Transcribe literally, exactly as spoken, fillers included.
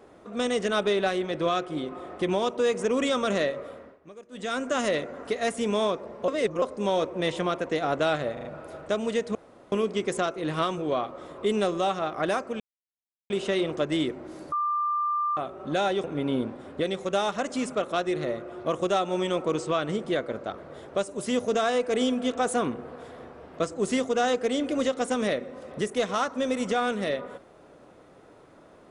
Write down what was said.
मैंने जनाब इलाही में दुआ की कि मौत तो एक ज़रूरी अमर है, मगर तू जानता है कि ऐसी मौत और वक्त मौत में शमातत आदा है। तब मुझे खुनूदगी के साथ इल्हाम हुआ, इन्नल्लाह अला कुल्ली शैइन क़दीर ला युमिनीन, यानी खुदा हर चीज़ पर कादिर है और खुदा मोमिनों को रुसवा नहीं किया करता। बस उसी खुदाए करीम की कसम, बस उसी खुदाए करीम की मुझे कसम है जिसके हाथ में मेरी जान है